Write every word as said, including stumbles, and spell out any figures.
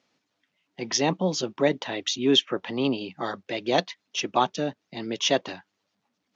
Examples of bread types used for panini are baguette, ciabatta, and michetta.